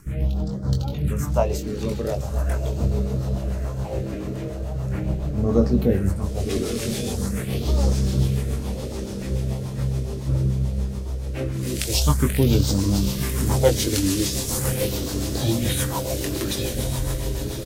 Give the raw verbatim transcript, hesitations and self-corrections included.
Достались мне два брата. Много отвлекайтесь. Что ты ходишь за мной? Так все время есть.